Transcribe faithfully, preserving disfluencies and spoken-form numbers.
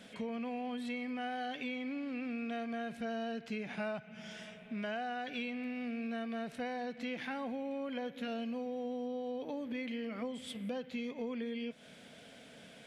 كنوز ما إن مفاتحه ما إن مفاتحه لتنوء بالعصبة أولي